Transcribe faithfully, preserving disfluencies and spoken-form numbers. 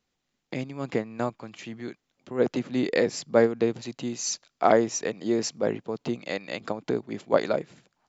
Anyone can now contribute proactively as biodiversity's eyes and ears by reporting an encounter with wildlife.